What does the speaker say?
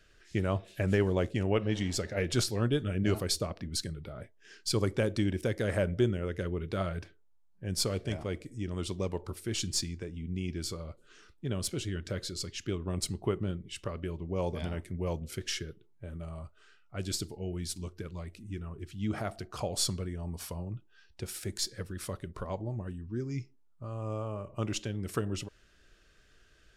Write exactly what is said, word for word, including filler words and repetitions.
you know, and they were like, you know, what made you? He's like, I had just learned it. And I knew yeah. if I stopped, he was going to die. So like that dude, if that guy hadn't been there, that guy would have died. And so I think yeah. like, you know, there's a level of proficiency that you need as a, you know, especially here in Texas, like you should be able to run some equipment. You should probably be able to weld. Yeah. I mean, I can weld and fix shit. And uh, I just have always looked at like, you know, if you have to call somebody on the phone to fix every fucking problem, are you really uh, understanding the framers of